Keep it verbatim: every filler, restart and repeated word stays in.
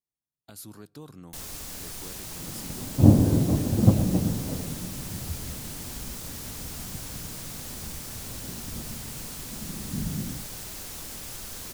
A su retorno, le fue reconocido